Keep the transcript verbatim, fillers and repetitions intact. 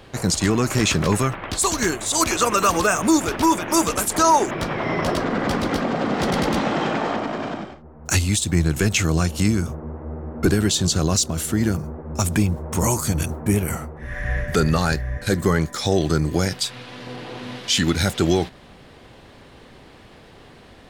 Seconds to your location, over. Soldiers! Soldiers on the double now! Move it, move it, move it! Let's go! I used to be an adventurer like you, but ever since I lost my freedom, I've been broken and bitter. The night had grown cold and wet. She would have to walk